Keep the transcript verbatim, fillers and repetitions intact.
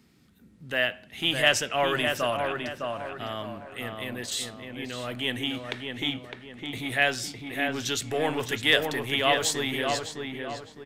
that he that hasn't already he hasn't thought already out. Thought out. Um, and, and it's, and you know, again, he he he he has he was just born with a gift, and he obviously he obviously